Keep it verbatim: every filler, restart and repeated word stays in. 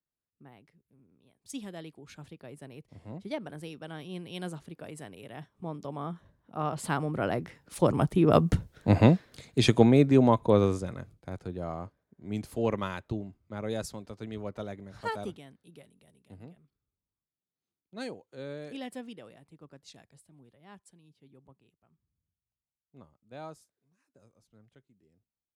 meg ilyen pszichedelikus afrikai zenét. Uh-huh. Úgyhogy ebben az évben a, én, én az afrikai zenére mondom a, a számomra legformatívabb. Uh-huh. És akkor médium, akkor az a zene. Tehát, hogy a mint formátum. Már hogy azt mondtad, hogy mi volt a legmeghatározóbb. Hát igen, igen, igen, igen. Uh-huh. igen. Na jó. Ö... Illetve a videójátékokat is elkezdtem újra játszani, így, hogy jobb a gépem. Na, de az, de az nem csak idén.